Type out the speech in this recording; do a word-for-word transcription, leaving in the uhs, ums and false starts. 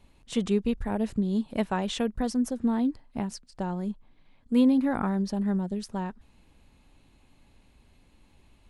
"Should you be proud of me if I showed presence of mind?" asked Dolly, leaning her arms on her mother's lap.